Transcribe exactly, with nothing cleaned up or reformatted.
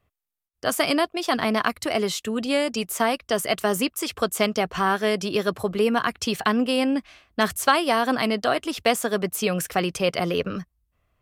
Das erinnert mich an eine aktuelle Studie, die zeigt, dass etwa siebzig Prozent der Paare, die ihre Probleme aktiv angehen, nach zwei Jahren eine deutlich bessere Beziehungsqualität erleben.